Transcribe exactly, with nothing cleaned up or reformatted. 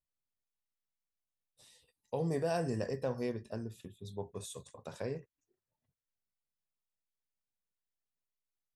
امي بقى اللي لقيتها وهي بتقلب في الفيسبوك بالصدفه، تخيل.